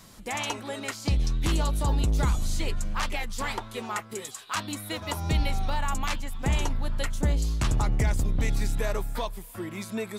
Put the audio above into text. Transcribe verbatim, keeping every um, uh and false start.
Dangling and shit, P O told me drop shit. I got drink in my bitch. I be sipping spinach, but I might just bang with the Trish. I got some bitches that'll fuck for free. These niggas